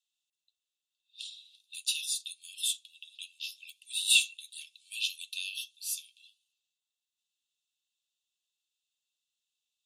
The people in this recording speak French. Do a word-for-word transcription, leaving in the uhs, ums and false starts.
La tierce demeure cependant de nos jours la position de garde majoritaire au sabre.